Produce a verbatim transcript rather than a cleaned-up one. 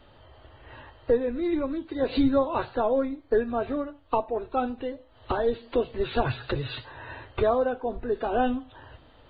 El Emilio Mitre ha sido hasta hoy el mayor aportante a estos desastres, que ahora completarán